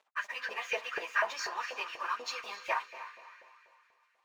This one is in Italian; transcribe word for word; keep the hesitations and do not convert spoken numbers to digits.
Ha scritto diversi articoli e saggi su nuovi temi economici e finanziari.